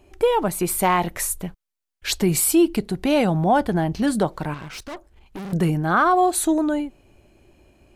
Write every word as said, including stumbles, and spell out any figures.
Tėvas įserksti. Štai sykį tupėjo motina ant lizdo krašto ir dainavo sūnui